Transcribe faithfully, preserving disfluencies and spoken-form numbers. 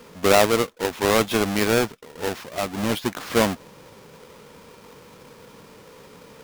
brother of Roger Miller of Agnostic Front.